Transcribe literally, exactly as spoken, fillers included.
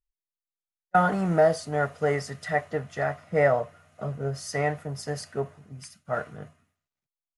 Johnny Messner plays Detective Jack Hale of the San Francisco Police Department.